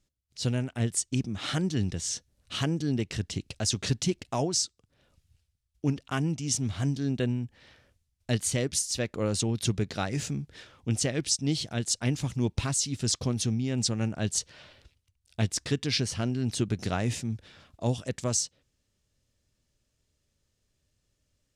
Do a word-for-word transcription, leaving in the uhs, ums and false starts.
sondern als eben handelndes, handelnde Kritik. Also Kritik aus und an diesem Handelnden als Selbstzweck oder so zu begreifen und selbst nicht als einfach nur passives Konsumieren, sondern als, als kritisches Handeln zu begreifen, auch etwas